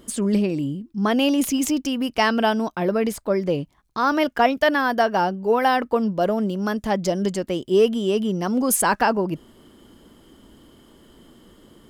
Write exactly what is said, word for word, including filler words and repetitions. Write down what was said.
ಸುಳ್ಳ್ ಹೇಳಿ ಮನೆಲಿ ಸಿ.ಸಿ.ಟಿ.ವಿ. ಕ್ಯಾಮೆರಾನೂ ಅಳವಡಿಸ್ಕೊಳ್ದೇ ಆಮೇಲ್ ಕಳ್ತನ ಆದಾಗ ಗೋಳಾಡ್ಕೊಂಡ್ ಬರೋ ನಿಮ್ಮಂಥ ಜನ್ರ ಜೊತೆ ಏಗಿ ಏಗಿ ನಮ್ಗೂ ಸಾಕಾಗೋಗಿದ್.